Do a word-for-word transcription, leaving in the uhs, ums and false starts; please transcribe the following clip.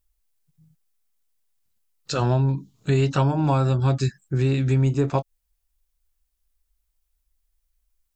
Tamam, iyi tamam madem hadi. Bir, bir midye